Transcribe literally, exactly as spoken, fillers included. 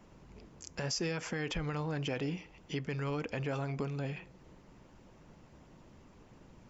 S A F Ferry Terminal and Jetty, Ibn Road and Jalan Boon Lay.